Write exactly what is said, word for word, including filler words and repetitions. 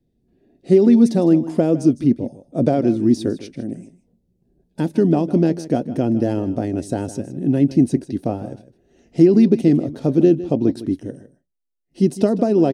Haley was telling crowds of people about his research journey. After Malcolm X got gunned down by an assassin in nineteen sixty-five, Haley became a coveted public speaker. He'd start by lecturing